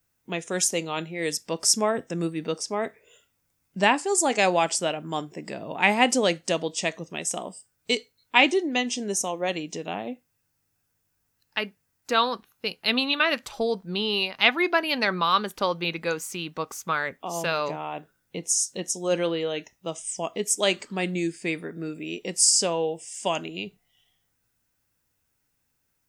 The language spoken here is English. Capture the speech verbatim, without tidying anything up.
my first thing on here is Booksmart, the movie Booksmart. That feels like I watched that a month ago. I had to like double check with myself. It. I didn't mention this already, did I? I don't think... I mean, you might have told me. Everybody and their mom has told me to go see Booksmart. Oh so. my god. It's it's literally like the fun... It's like my new favorite movie. It's so funny.